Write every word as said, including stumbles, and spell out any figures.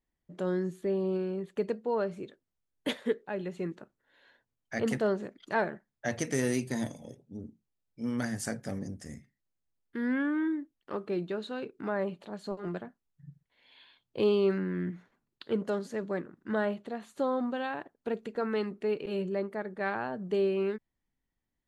Entonces, ¿qué te puedo decir? Ay, lo siento. ¿A qué, Entonces, a ver. a qué te dedicas eh, más exactamente? mm, ok, yo soy maestra sombra. Em, entonces, bueno, maestra sombra prácticamente es la encargada de